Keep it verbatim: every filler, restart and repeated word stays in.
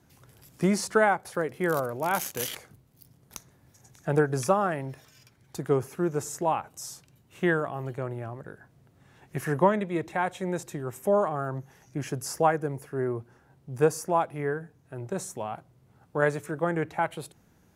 These straps right here are elastic, and they're designed to go through the slots here on the goniometer. If you're going to be attaching this to your forearm, you should slide them through this slot here and this slot, whereas if you're going to attach this